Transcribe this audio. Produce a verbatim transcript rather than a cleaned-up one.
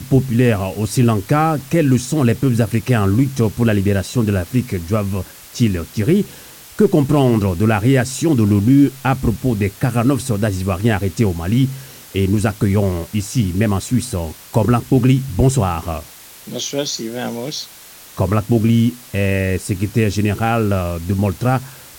populaire au Sri Lanka. Quelles leçons les peuples africains en lutte pour la libération de l'Afrique doivent-ils tirer? Que comprendre de la réaction de l'ONU à propos des quarante-neuf soldats ivoiriens arrêtés au Mali? Et nous accueillons ici, même en Suisse, Komlak Pogli. Bonsoir. Bonsoir Sylvain Amos. Komlak Pogli est secrétaire général de Moltra,